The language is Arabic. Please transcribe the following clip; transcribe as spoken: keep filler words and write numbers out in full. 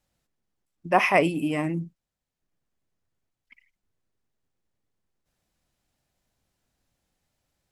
ده حقيقي يعني.